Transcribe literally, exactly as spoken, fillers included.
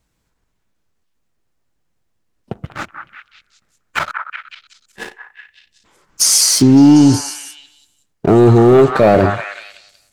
Sim, aham, cara.